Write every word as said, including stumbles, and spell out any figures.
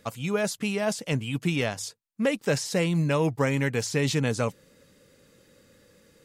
of U S P S and U P S. Make the same no-brainer decision as over...